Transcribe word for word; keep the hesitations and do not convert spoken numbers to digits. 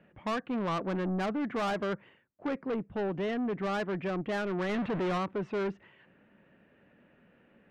parking lot when another driver quickly pulled in. The driver jumped out and ran to the officers.